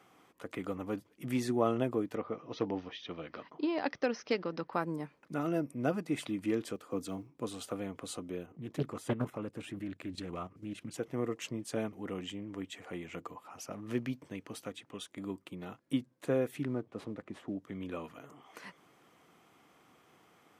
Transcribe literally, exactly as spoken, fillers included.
takiego nawet wizualnego i trochę osobowościowego. I aktorskiego, dokładnie. No ale nawet jeśli wielcy odchodzą, pozostawiają po sobie nie tylko synów, ale też i wielkie dzieła. Mieliśmy setną rocznicę urodzin Wojciecha Jerzego Hasa, wybitnej postaci polskiego kina. I te filmy to są takie słupy milowe.